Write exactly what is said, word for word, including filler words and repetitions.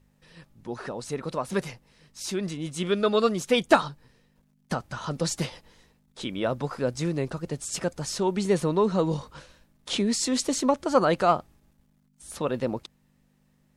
僕が教えることは全て瞬時に自分のものにしていった。たった半年で君は僕がじゅうねんかけて培ったショービジネスのノウハウを吸収してしまったじゃないか。それでも